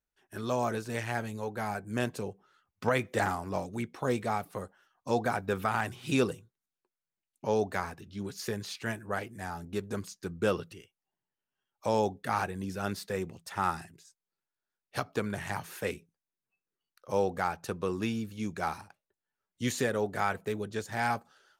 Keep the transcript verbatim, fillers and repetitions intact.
And Lord, as they're having, oh God, mental breakdown, Lord, we pray, God, for, oh God, divine healing. Oh God, that you would send strength right now and give them stability. Oh God, in these unstable times, help them to have faith. Oh God, to believe you, God. You said, oh God, if they would just have,